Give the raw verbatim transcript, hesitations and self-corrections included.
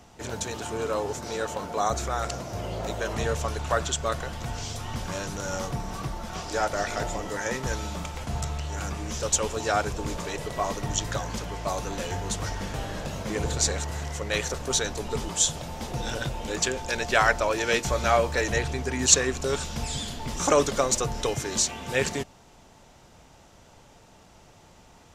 zevenentwintig euro of meer van de plaat vragen. Ik ben meer van de kwartjes bakken. En uh, ja, daar ga ik gewoon doorheen. En ja, nu ik dat zoveel jaren doe, ik weet bepaalde muzikanten, bepaalde labels. Maar eerlijk gezegd, voor negentig procent op de hoes. Weet je? En het jaartal, je weet van nou oké, okay, negentien drieënzeventig, grote kans dat het tof is. negentien